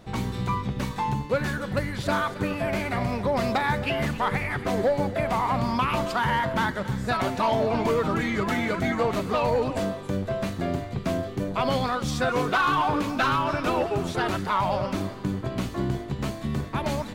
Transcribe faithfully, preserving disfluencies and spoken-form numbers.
Well, there's a place I've been and I'm going back if I have to walk if I'm on track back then I told where the real, real, real road flows. I'm gonna settle down, down in old San Antonio. I want to